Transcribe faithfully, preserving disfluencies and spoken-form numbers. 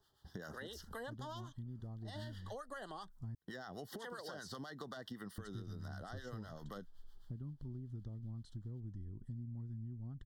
Yeah, great grandpa and, or grandma. Yeah, well, four percent, so it might go back even further than that. I don't know, but I don't believe the dog wants to go with you any more than you want